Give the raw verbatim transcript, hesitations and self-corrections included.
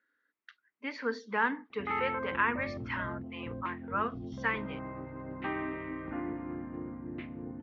This was done to fit the Irish town name on road signage.